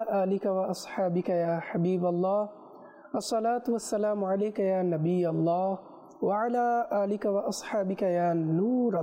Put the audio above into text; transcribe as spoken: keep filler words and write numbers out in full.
आलिका व अस्हाबिका या हबीब अल्लाह अस्सलातु वस्सलामु अलैका या नबी अल्लाह व अला आलिका व अस्हाबिका या नूर